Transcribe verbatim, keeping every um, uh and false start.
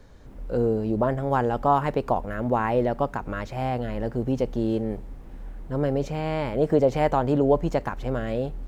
เอออยู่บ้านทั้งวันแล้วก็ให้ไปกรอกน้ำไว้แล้วก็กลับมาแช่ไงแล้วคือพี่จะกินแล้วทำไมไม่แช่นี่คือจะแช่ตอนที่รู้ว่าพี่จะกลับใช่ไหม